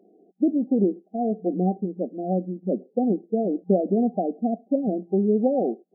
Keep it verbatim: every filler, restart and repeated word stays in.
ZipRecruiter is powerful matching technology takes center stage to identify top talent for your role.